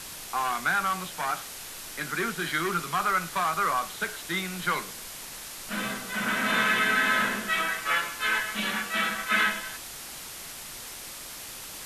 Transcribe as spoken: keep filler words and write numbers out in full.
Our man on the spot introduces you to the mother and father of sixteen children.